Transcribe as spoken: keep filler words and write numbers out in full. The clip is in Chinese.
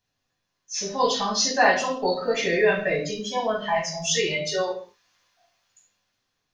此后长期在中国科学院北京天文台从事研究。